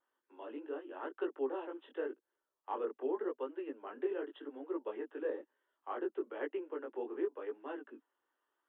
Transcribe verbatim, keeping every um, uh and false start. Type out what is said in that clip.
Malinga yorker போட ஆரம்பிச்சிட்டாரு. அவர் போடுற பந்து என் மண்டையில அடிச்சிடுமோங்கிற பயத்துல அடுத்து பேட்டிங் பண்ண போகவே பயமா இருக்கு.